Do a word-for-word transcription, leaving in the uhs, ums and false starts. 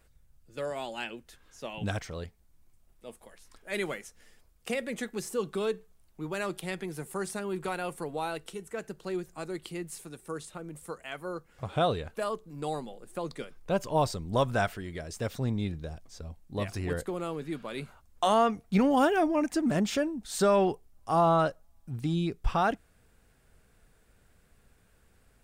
they're all out. So naturally, of course. Anyways, camping trip was still good. We went out camping. It's the first time we've gone out for a while. Kids got to play with other kids for the first time in forever. Oh, hell yeah. It felt normal. It felt good. That's awesome. Love that for you guys. Definitely needed that. So love yeah. to hear What's it. What's going on with you, buddy? Um, you know what I wanted to mention? So uh, the pod